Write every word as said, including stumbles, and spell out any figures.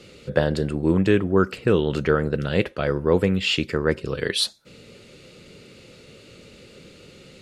Abandoned wounded were killed during the night by roving Sheikh irregulars.